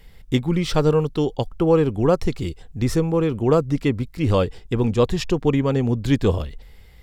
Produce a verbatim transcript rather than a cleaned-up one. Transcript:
এগুলি সাধারণত অক্টোবরের গোড়া থেকে ডিসেম্বরের গোড়ার দিকে বিক্রি হয় এবং যথেষ্ট পরিমাণে মুদ্রিত হয়।